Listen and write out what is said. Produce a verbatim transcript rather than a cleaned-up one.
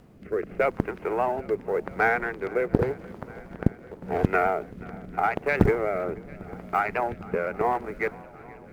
for its substance alone, but for its manner and delivery. And uh, I tell you, uh, I don't uh, normally get